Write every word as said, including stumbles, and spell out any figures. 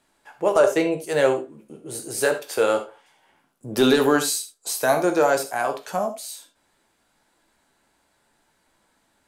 Well, I think, you know, Zepter delivers standardized outcomes